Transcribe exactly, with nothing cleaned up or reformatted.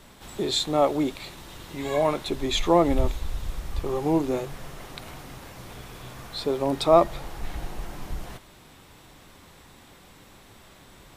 is not weak. You want it to be strong enough to remove that. Set it on top.